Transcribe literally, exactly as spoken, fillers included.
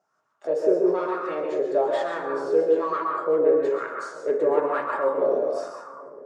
This included the introduction of the circular quarter turns, adorned by cobalt.